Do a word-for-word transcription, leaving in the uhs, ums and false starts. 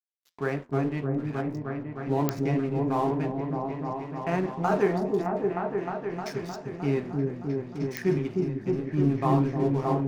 brand-funded, long-standing involvement, and others interested in contributing and being involved in global health.